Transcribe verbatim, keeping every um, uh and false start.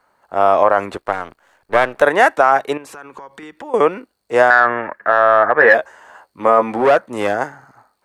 uh, orang Jepang. Dan ternyata instan kopi pun yang uh, apa ya membuatnya